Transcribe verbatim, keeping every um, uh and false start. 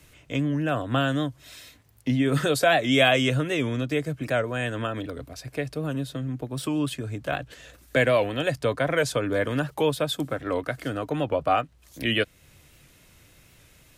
en un lavamanos. Y yo, o sea, y ahí es donde uno tiene que explicar, bueno, mami, lo que pasa es que estos baños son un poco sucios y tal. Pero a uno les toca resolver unas cosas súper locas que uno como papá, y yo